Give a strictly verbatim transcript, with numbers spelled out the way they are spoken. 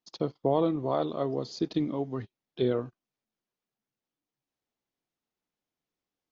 Must have fallen while I was sitting over there.